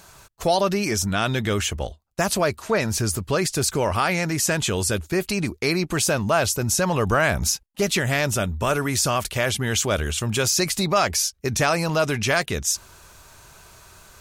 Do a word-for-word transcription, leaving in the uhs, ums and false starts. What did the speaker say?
Quality is non-negotiable. That's why Quince is the place to score high-end essentials at fifty to eighty percent less than similar brands. Get your hands on buttery soft cashmere sweaters from just sixty bucks, Italian leather jackets,